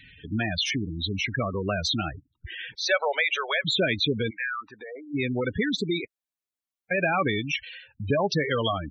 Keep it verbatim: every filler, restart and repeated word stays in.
Mass shootings in Chicago last night. Several major websites have been down today in what appears to be an outage. Delta Airlines